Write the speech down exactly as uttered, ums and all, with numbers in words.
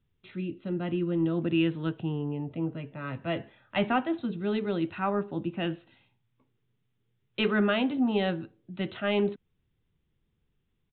treat somebody when nobody is looking and things like that. But I thought this was really, really powerful because it reminded me of the times